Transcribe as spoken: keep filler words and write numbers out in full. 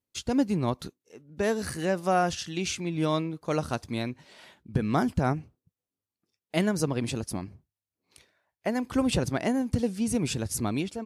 שתי מדינות, בערך רבע, שליש מיליון כל אחת מהן. במלטה אין להם זמרים משל עצמם. אין להם כלום משל עצמם, אין להם טלוויזיה משל עצמם. יש להם